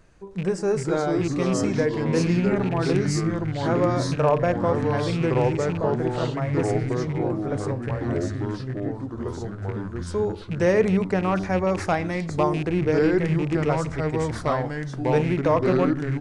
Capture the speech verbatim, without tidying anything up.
This is, uh, you can see that the linear models have a drawback of having the deviation boundary from minus infinity to plus infinity. So there you cannot have a finite boundary where you can do the classification. Now, when we talk about